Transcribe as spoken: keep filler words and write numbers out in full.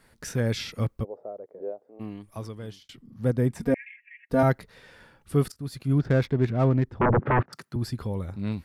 siehst du jemanden, der hergeht. Yeah. Mm. Also weißt, wenn du jetzt in den Tagen fünfzigtausend Views hast, dann wirst du auch nicht hundertfünfzigtausend holen. Mm.